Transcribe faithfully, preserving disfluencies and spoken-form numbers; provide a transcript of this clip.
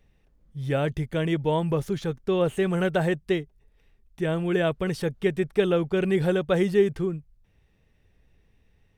या ठिकाणी बॉम्ब असू शकतो असे म्हणत आहेत ते, त्यामुळे आपण शक्य तितक्या लवकर निघालं पाहिजे इथून.